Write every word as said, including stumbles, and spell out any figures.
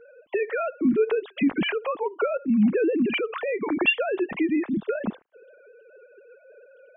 Der Garten wird als typischer Barockgarten niederländischer Prägung gestaltet gewesen sein.